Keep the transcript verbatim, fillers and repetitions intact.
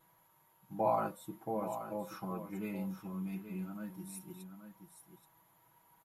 Barrett supports offshore drilling to make the United States